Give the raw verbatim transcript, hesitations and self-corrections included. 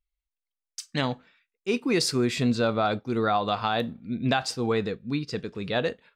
Now, aqueous solutions of uh, glutaraldehyde, that's the way that we typically get it,